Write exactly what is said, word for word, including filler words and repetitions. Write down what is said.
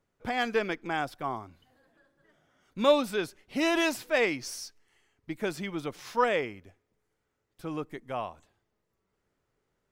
pandemic mask on. Moses hid his face because he was afraid to look at God.